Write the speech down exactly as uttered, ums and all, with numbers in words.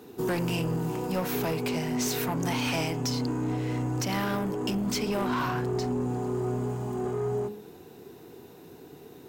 bringing your focus from the head down into your heart.